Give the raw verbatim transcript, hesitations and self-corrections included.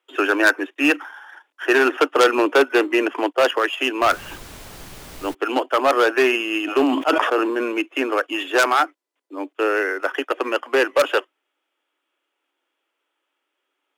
جمعيات مستير خلال الفترة الممتدة بين ثمانية عشر و عشرين مارس. دونك المؤتمر هذا يضم أكثر من مئتين رئيس جامعة. دونك الحقيقة ثم إقبال برشا